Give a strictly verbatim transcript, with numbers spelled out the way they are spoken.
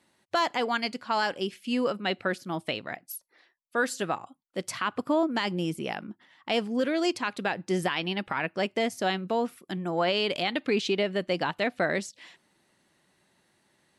But I wanted to call out a few of my personal favorites. First of all, the topical magnesium. I have literally talked about designing a product like this, so I'm both annoyed and appreciative that they got there first.